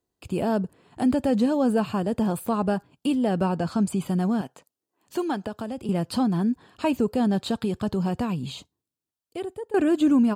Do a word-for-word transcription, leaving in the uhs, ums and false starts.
اكتئاب أن تتجاوز حالتها الصعبة إلا بعد خمس سنوات، ثم انتقلت إلى تشونان حيث كانت شقيقتها تعيش. ارتدى الرجل